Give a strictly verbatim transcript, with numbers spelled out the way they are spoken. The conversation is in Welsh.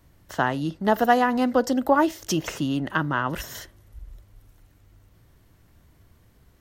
Mathai na fyddai angen bod yn y gwaith dydd Llun a Mawrth.